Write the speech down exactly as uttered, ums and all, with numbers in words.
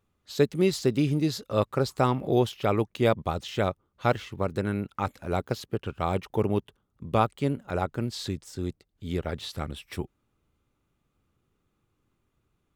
سٔتِمہِ صٔدی ہِنٛدِس ٲخرس تام اوس چالوکیا بادشاہ ہرش وردھنن اتھ علاقس پیٚٹھ راج کوٚرمُت، باقین علاقن سۭتۍ سۭتۍ یہِ راجستھانس چھُ۔